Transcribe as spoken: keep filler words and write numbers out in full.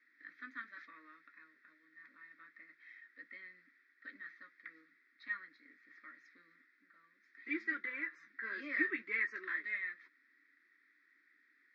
sometimes I fall off, I, I will not lie about that, but then putting myself through challenges as far as food goes. Do you still dance? Because um, yeah, you be dancing like... I dance.